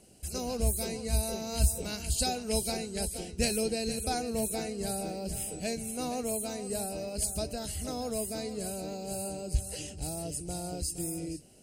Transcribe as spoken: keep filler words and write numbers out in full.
No lo gañas, mahshar lo gañas, de lo del bar lo gañas, en no lo gañas, fatah no lo gañas, as masjid.